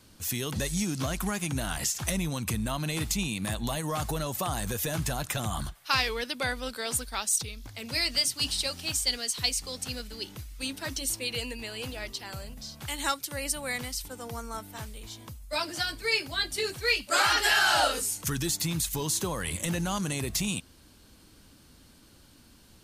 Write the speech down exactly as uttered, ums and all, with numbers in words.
field that you'd like recognized. Anyone can nominate a team at light rock one oh five f m dot com. Hi, we're the Barville Girls Lacrosse Team. And we're this week's Showcase Cinema's High School Team of the Week. We participated in the Million Yard Challenge and helped raise awareness for the One Love Foundation. Broncos on three. One, two, three. Broncos! For this team's full story and to nominate a team,